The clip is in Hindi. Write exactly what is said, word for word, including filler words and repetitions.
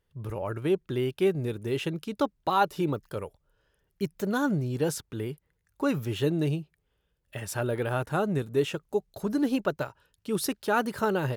ब्रॉडवे प्ले के निर्देशन की तो बात ही मत करो। इतना नीरस प्ले, कोई विज़न नहीं। ऐसा लग रहा था निर्देशक को खुद नहीं पता कि उसे क्या दिखाना है।